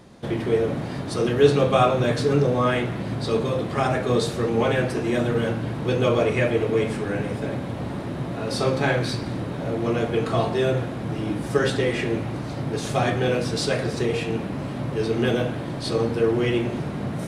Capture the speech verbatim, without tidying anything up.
between them. So there is no bottlenecks in the line, so go, the product goes from one end to the other end with nobody having to wait for anything. Uh, sometimes uh, when I've been called in, the first station is five minutes, the second station is a minute, so they're waiting